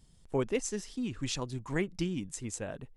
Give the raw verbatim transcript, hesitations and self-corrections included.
For this is he who shall do great deeds, he said.